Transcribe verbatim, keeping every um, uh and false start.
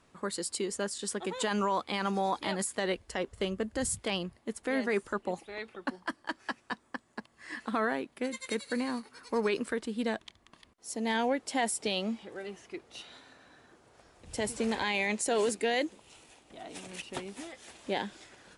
horses too, so that's just like okay. a general animal yep. anesthetic type thing, but it does stain. It's very, yes, very purple. It's very purple. All right, good, good for now. We're waiting for it to heat up. So now we're testing. Get ready to scooch. Testing the iron. So it was good? Yeah, you want to show you that? Yeah.